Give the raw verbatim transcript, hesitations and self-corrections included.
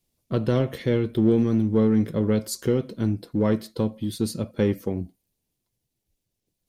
A darkhaired woman wearing a red skirt and white top uses a payphone.